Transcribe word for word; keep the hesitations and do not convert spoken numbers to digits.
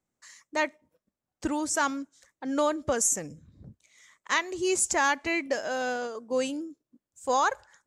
that through some unknown person, and he started uh, going for